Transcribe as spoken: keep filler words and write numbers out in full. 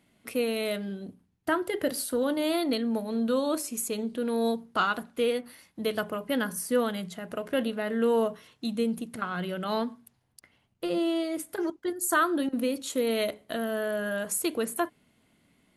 che mh, tante persone nel mondo si sentono parte della propria nazione, cioè proprio a livello identitario, no? E stavo pensando invece, eh, se questa